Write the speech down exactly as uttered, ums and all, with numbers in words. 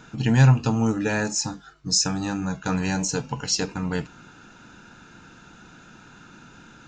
Примером тому является, несомненно, Конвенция по кассетным боеприпасам.